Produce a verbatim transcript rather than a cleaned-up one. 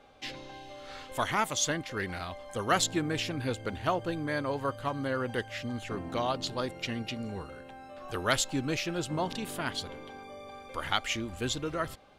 For half a century now, the rescue mission has been helping men overcome their addiction through God's life-changing Word. The rescue mission is multifaceted. Perhaps you visited our